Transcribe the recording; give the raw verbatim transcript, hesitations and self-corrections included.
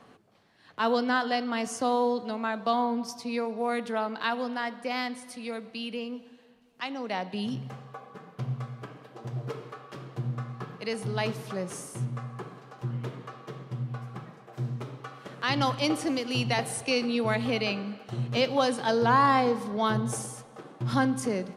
I will not lend my soul nor my bones to your war drum. I will not dance to your beating. I know that beat. It is lifeless. I know intimately that skin you are hitting. It was alive once, hunted,